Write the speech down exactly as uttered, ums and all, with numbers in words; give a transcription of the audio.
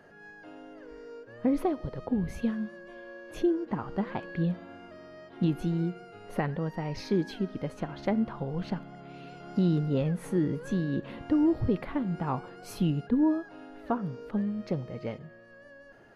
而在我的故乡青岛的海边，以及散落在市区里的小山头上，一年四季都会看到许多放风筝的人。